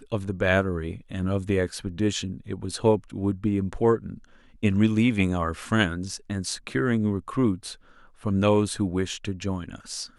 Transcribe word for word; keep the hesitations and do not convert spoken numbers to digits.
of the battery and of the expedition, it was hoped would be important in relieving our friends and securing recruits from those who wished to join us.